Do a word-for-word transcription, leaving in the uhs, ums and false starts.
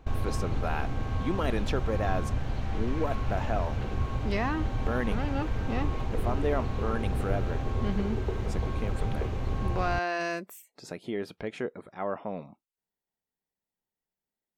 surface of that, you might interpret as, what the hell? Yeah. Burning. I don't know. Yeah. If I'm there, I'm burning forever. Mm-hmm. It's like we came from there. What? Just like here's a picture of our home.